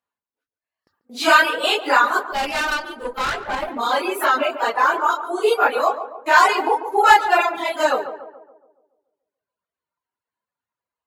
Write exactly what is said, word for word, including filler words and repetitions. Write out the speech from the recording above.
જ્યારે એક ગ્રાહક કરિયાણાની દુકાન પર મારી સામે કતારમાં કૂદી પડ્યો ત્યારે હું ખૂબ જ ગરમ થઈ ગયો.